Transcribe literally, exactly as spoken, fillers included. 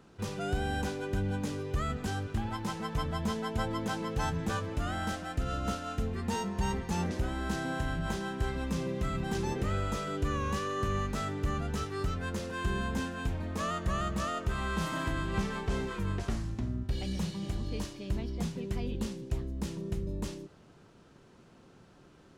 안녕하세요. 베스트의 말씀풀 파일입니다.